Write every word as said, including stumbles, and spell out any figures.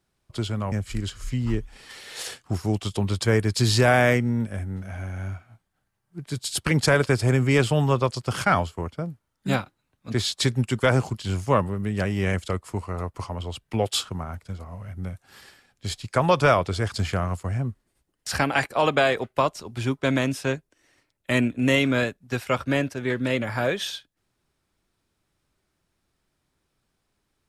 En dan in filosofie, hoe voelt het om de tweede te zijn? En uh, het springt de hele tijd heen en weer zonder dat het een chaos wordt. Hè? Ja. Want... Het, is, het zit natuurlijk wel heel goed in zijn vorm. Ja, je heeft ook vroeger programma's als Plots gemaakt en zo. En, uh, dus die kan dat wel. Het is echt een genre voor hem. Ze gaan eigenlijk allebei op pad, op bezoek bij mensen. En nemen de fragmenten weer mee naar huis.